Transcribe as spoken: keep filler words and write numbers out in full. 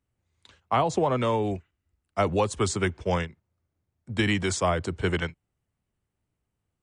I also want to know at what specific point did he decide to pivot in